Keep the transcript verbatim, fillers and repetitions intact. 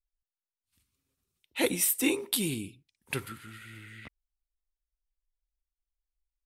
Hey, Stinky!